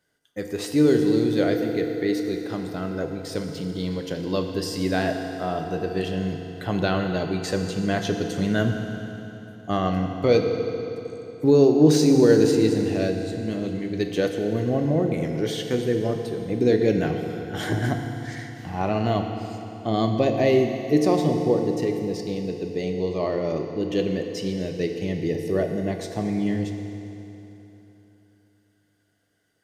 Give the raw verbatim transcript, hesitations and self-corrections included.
If the Steelers lose, I think it basically comes down to that Week seventeen game, which I'd love to see that, uh, the division come down to that Week seventeen matchup between them. Um, but we'll we'll see where the season heads. Who knows? Maybe the Jets will win one more game just because they want to. Maybe they're good now. I don't know. Um, but I, it's also important to take from this game that the Bengals are a legitimate team, that they can be a threat in the next coming years.